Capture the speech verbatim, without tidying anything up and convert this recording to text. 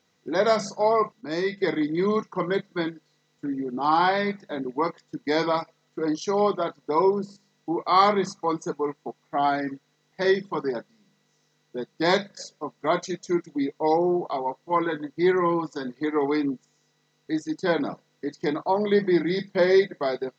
Let us all make a renewed commitment to unite and work together to ensure that those who are responsible for crime pay for their deeds. The debt of gratitude we owe our fallen heroes and heroines is eternal. It can only be repaid by the